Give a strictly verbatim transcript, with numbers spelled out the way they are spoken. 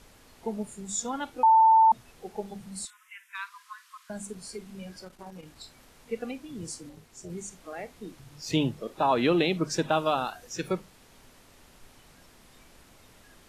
como funciona a produção ou como funciona o mercado, qual a importância dos segmentos atualmente. Porque também tem isso, né? Você reciclar é tudo. Sim, total. E eu lembro que você tava... Você foi...